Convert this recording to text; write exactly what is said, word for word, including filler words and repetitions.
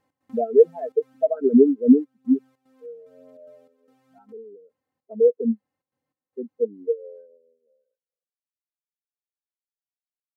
بعملها اساسي طبعا ليمون ليمون كتير. آه بعمل طماطم، فلفل